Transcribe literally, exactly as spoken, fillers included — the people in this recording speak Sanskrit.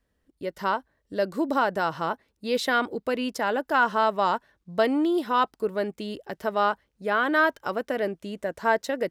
यथा लघुबाधाः, येषाम् उपरि चालकाः वा बन्नी हाप् कुर्वन्ति अथवा यानात् अवतरन्ति तथा च गच्छन्ति।